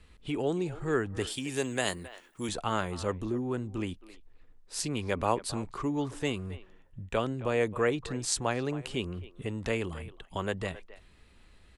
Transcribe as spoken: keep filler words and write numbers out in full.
he only heard the heathen men, whose eyes are blue and bleak, singing about some cruel thing done by a great and smiling king in daylight on a deck.